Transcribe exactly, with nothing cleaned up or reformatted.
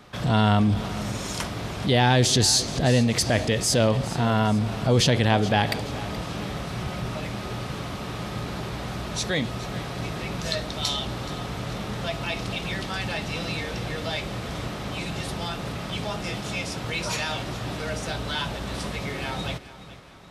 Um, yeah, I was just, I didn't expect it. So um, I wish I could have it back. Scream. Do you think that, um, like, I, in your mind, ideally, you're, you're like, you just want, you want the chance to race it out for the rest of that lap and just figure it out, like,